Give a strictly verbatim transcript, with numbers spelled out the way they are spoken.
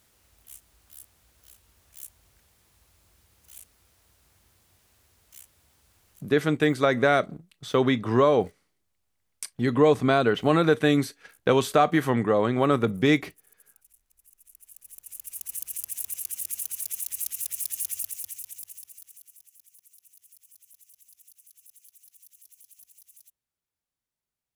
Different things like that. So we grow. Your growth matters. One of the things that will stop you from growing, one of the big